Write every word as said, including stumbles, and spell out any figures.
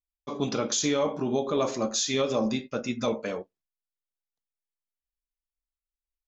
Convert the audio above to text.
La contracció provoca la flexió del dit petit del peu.